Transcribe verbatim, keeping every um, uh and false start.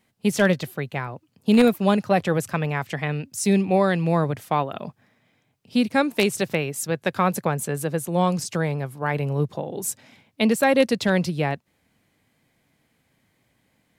He started to freak out. He knew if one collector was coming after him, soon more and more would follow. He'd come face to face with the consequences of his long string of writing loopholes and decided to turn to yet